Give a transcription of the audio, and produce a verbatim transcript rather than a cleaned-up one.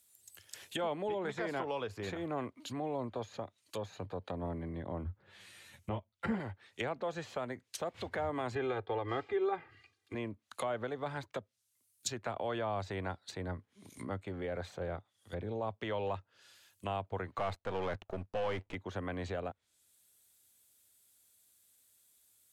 Joo, mulla oli Mikä siinä, sulla oli siinä? Siinä on, mulla on tossa, tossa tota noin, niin on. No ihan tosissaan, niin sattui käymään silleen tuolla mökillä, niin kaivelin vähän sitä, sitä ojaa siinä, siinä mökin vieressä ja vedin lapiolla naapurin kasteluletkun poikki, kun se meni siellä